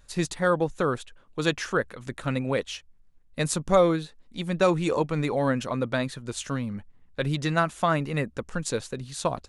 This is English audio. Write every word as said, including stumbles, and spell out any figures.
his terrible thirst was a trick of the cunning witch. And suppose, even though he opened the orange on the banks of the stream, that he did not find in it the princess that he sought.